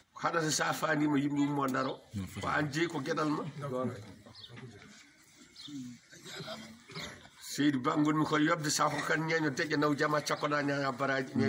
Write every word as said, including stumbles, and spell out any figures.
hada sa safani ma yimbe mo daro ko anje ko gedal ma Seydi Bangun mi ko yobde safo kan ñeño teje naw jama ciakona ñanga baraji